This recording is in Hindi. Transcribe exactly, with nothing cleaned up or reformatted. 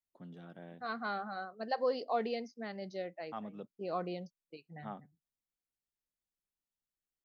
कौन जा रहा है। हाँ हाँ हाँ, मतलब वही ऑडियंस मैनेजर टाइप हाँ है मतलब, कि ऑडियंस देखना हाँ है।